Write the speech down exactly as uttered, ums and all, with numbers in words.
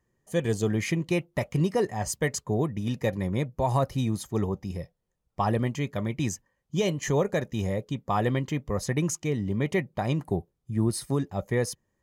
फिर रेजोल्यूशन के technical aspects को डील करने में बहुत ही यूजफुल होती है। पार्लियामेंट्री कमिटीज ये इंश्योर करती है कि पार्लियामेंट्री प्रोसीडिंग्स के लिमिटेड टाइम को यूजफुल अफेयर्स